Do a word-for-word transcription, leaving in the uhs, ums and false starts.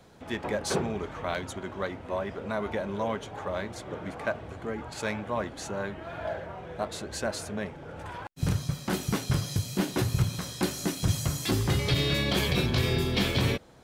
Did get smaller crowds with a great vibe, but now we're getting larger crowds, but we've kept the great same vibe, so that's success to me.